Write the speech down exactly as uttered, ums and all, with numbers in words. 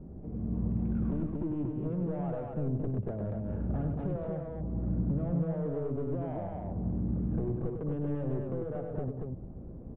in water came together until no more were dissolved. So we put them in there, we put it up to